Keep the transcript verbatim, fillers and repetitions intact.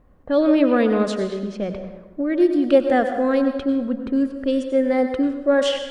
"Tell me, Rhinoceros," he said, "where did you get that flying tube with toothpaste and that toothbrush?"